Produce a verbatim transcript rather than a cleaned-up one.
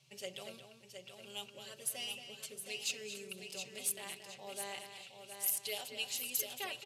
I don't, I don't know what to say to make sure you don't miss that, all that stuff. Make sure you subscribe.